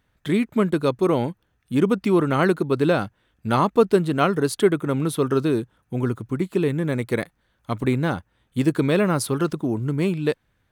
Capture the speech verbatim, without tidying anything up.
ட்ரீட்மெண்ட்டுக்கு அப்புறம் இருபத்தி ஓரு நாளுக்கு பதிலா நாப்பத்தி அஞ்சு நாள் ரெஸ்ட் எடுக்கணும்னு சொல்றது உங்களுக்கு பிடிக்கலைன்னு நனைக்கிறேன். அப்படின்னா இதுக்கு மேல நான் சொல்றதுக்கு ஒண்ணுமே இல்ல.